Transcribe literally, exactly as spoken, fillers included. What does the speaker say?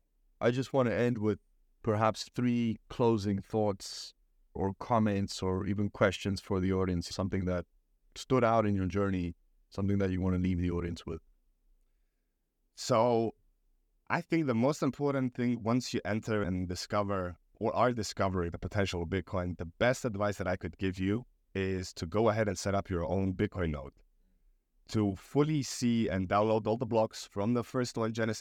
I just want to end with perhaps three closing thoughts or comments or even questions for the audience, something that stood out in your journey, something that you want to leave the audience with. So I think the most important thing, once you enter and discover or are discovering the potential of Bitcoin, the best advice that I could give you is to go ahead and set up your own Bitcoin node, to fully see and download all the blocks from the first one, Genesis